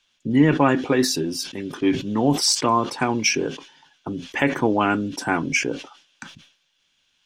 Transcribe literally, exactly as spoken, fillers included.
Nearby places include North Star Township and Pequanwan Township.